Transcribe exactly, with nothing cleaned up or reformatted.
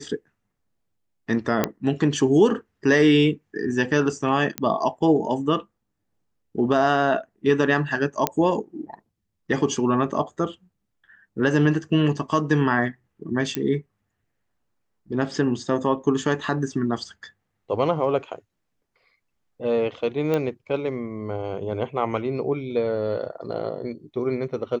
بيفرق. انت ممكن شهور تلاقي الذكاء الاصطناعي بقى اقوى وافضل، وبقى يقدر يعمل حاجات اقوى وياخد شغلانات اكتر. لازم انت تكون متقدم معاه، ماشي ايه بنفس المستوى، تقعد كل شوية تحدث من نفسك. طب انا هقول لك حاجه. آه خلينا نتكلم. آه يعني احنا عمالين نقول، آه انا تقول ان انت دخلت